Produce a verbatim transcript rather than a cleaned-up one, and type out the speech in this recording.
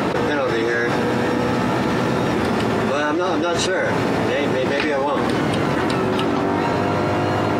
penalty here. But I'm not, I'm not sure. Maybe, maybe I won't.